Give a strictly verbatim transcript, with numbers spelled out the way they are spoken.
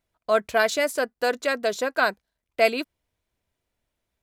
अठराशें सत्तर च्या दशकांत टेलिफोनाचेर